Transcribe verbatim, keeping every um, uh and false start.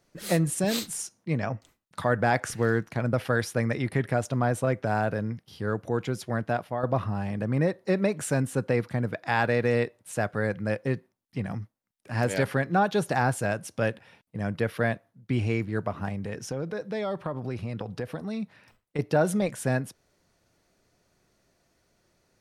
And since, you know, card backs were kind of the first thing that you could customize like that, and hero portraits weren't that far behind. I mean, it it makes sense that they've kind of added it separate, and that it, you know, has yeah. different, not just assets, but, you know, different behavior behind it. So th- they are probably handled differently. It does make sense.